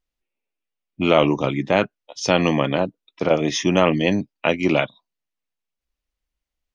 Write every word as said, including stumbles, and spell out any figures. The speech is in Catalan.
La localitat s'ha anomenat tradicionalment Aguilar.